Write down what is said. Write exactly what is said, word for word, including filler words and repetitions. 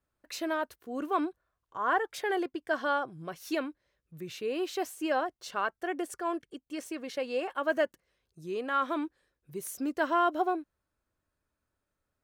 आरक्षणात् पूर्वम् आरक्षणलिपिकः मह्यं विशेषस्य छात्रडिस्कौण्ट् इत्यस्य विषये अवदत्, येनाहं विस्मितः अभवम्।